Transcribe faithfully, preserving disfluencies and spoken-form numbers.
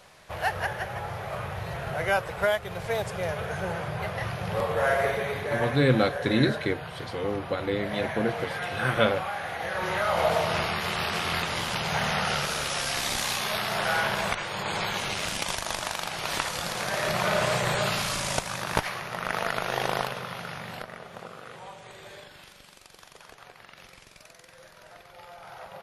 I got the crack in the fence cam. Hablamos de la actriz, que pues eso vale miércoles, pues nada.